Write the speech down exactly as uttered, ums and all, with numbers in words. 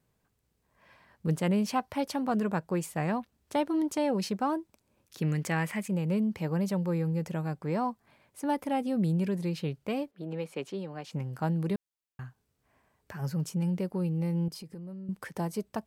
문자는 샵 팔천 번으로 받고 있어요. 짧은 문자에 오십 원, 긴 문자와 사진에는 백 원의 정보 이용료 들어가고요. 스마트 라디오 미니로 들으실 때 미니 메시지 이용하시는 건 무료입니다. 방송 진행되고 있는 지금은 그다지 딱